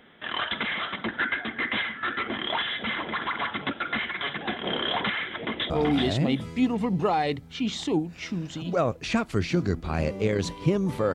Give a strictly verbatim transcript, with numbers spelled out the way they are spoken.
Oh, yes, my beautiful bride. She's so choosy. Well, shop for Sugar Pie at Ayers. Him for